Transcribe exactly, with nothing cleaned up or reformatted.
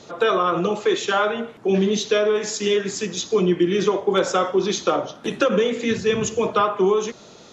Até lá não fecharem com o Ministério, aí sim ele se disponibiliza a conversar com os estados. E também fizemos contato hoje